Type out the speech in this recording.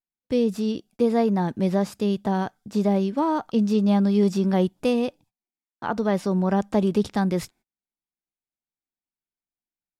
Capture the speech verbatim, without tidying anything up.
ページデザイナー目指していた時代はエンジニアの友人がいてアドバイスをもらったりできたんです。